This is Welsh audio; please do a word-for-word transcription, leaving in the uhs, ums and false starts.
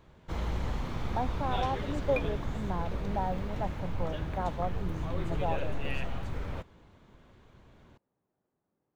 Mae siarad yn y bywyd yma mewn y Letterbourne gafodd un yn Nadolig.